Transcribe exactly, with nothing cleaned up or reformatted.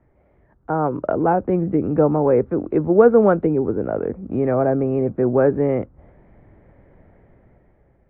Um, a lot of things didn't go my way. If it, if it wasn't one thing, it was another. You know what I mean? If it wasn't